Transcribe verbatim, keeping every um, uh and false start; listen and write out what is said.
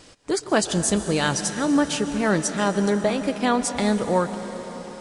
This question simply asks how much your parents have in their bank accounts and or